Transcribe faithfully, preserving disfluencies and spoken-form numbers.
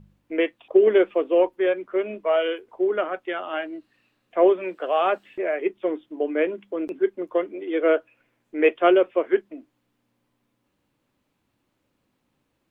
mit Kohle versorgt werden können, weil Kohle hat ja einen tausend Grad Erhitzungsmoment und Hütten konnten ihre Metalle verhütten.